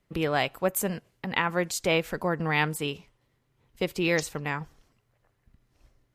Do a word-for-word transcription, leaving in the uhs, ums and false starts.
be like, what's an, an average day for Gordon Ramsay fifty years from now?